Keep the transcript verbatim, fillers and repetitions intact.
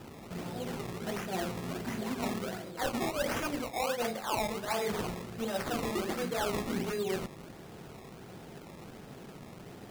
You know, something that you guys can do with